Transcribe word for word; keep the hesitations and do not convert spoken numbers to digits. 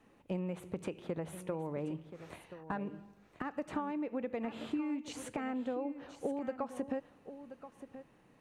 in this particular story. Um, at the time, it would have been a huge scandal. All the gossipers